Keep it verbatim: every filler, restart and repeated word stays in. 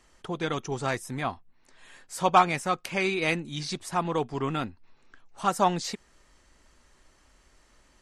토대로 조사했으며 서방에서 케이엔 이십삼으로 부르는 화성 십